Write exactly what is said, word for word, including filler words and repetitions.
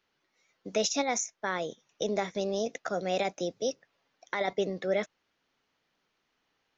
Deixa l'espai indefinit com era típic a la pintura.